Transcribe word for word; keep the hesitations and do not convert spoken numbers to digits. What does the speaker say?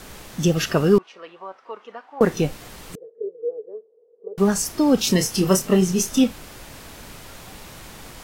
Девушка выучила его от корки до корки, закрыв глаза, могла с точностью воспроизвести